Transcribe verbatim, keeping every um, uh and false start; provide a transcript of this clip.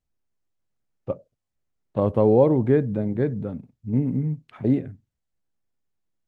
ت- تطوروا جدا جدا. م- م، حقيقة.